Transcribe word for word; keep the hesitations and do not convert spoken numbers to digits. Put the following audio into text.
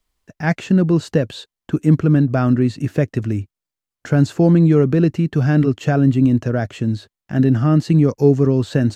the actionable steps to implement boundaries effectively, transforming your ability to handle challenging interactions and enhancing your overall sense